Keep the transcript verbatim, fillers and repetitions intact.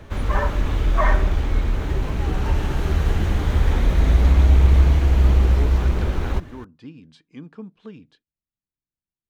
Your deeds incomplete.